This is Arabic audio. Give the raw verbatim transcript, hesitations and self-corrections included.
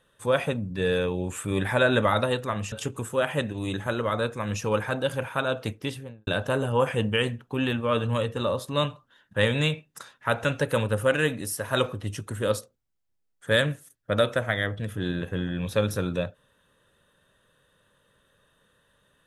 في واحد، آه، وفي الحلقة اللي بعدها يطلع مش هتشك في واحد، والحلقة اللي بعدها يطلع مش هو، لحد آخر حلقة بتكتشف إن اللي قتلها واحد بعيد كل البعد إن هو قتلها أصلا. فاهمني؟ حتى أنت كمتفرج استحالة كنت تشك فيه أصلا. فاهم؟ فده أكتر حاجة عجبتني في ال- في المسلسل ده.